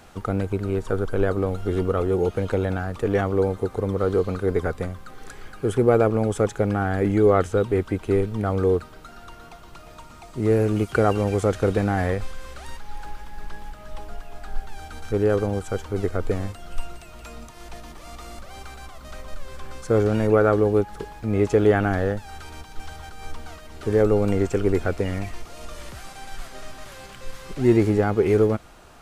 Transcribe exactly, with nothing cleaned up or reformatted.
करने के लिए सबसे पहले आप लोगों को किसी ब्राउज़र को ओपन कर लेना है। चलिए आप लोगों को क्रोम ब्राउज़र ओपन करके दिखाते हैं। उसके बाद आप लोगों को सर्च करना है यू व्हाट्सएप ए पी के डाउनलोड, यह लिख कर आप लोगों को सर्च कर देना है। चलिए आप लोगों को सर्च कर दिखाते हैं। सर्च होने के बाद आप लोगों को नीचे चले आना है। चलिए आप लोगों को नीचे चल के दिखाते हैं। ये देखिए जहाँ पर एरो